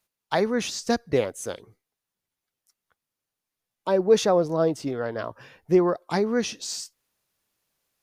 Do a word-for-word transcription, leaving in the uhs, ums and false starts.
Irish step dancing. I wish I was lying to you right now. They were Irish